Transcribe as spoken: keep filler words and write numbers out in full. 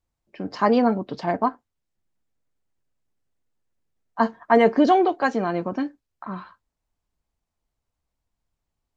좀 잔인한 것도 잘 봐? 아, 아니야. 그 정도까진 아니거든? 아,